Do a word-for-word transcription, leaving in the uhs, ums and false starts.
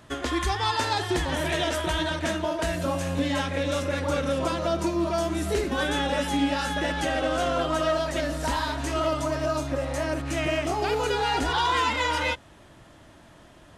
Y como lo decimos, ella extraña aquel momento y aquellos recuerdos cuando tú conmigo me decías te quiero. No puedo pensar, no puedo creer que no.